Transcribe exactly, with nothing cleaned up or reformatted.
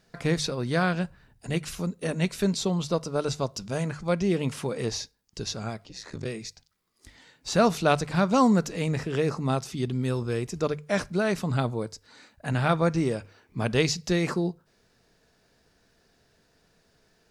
heeft ze al jaren en ik, vond, en ik vind soms dat er wel eens wat te weinig waardering voor is, tussen haakjes geweest. Zelf laat ik haar wel met enige regelmaat via de mail weten dat ik echt blij van haar word en haar waardeer, maar deze tegel